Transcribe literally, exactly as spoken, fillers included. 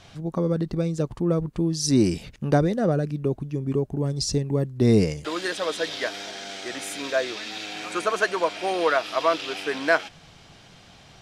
abavubuka babadde tebayinza kutuula butuuzi nga beena balagidde okujjumbira okulwanyisa endwadde. Ndowooza Ssaabasajja erisingayo. So Ssaabasajja bw'akoola abantu be ffenna